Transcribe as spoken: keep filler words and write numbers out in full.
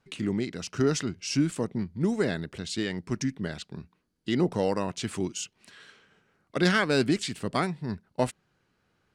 kilometers kørsel syd for den nuværende placering på Dithmarsken. Endnu kortere til fods. Og det har været vigtigt for banken at